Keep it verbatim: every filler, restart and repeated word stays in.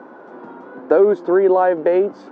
those three live baits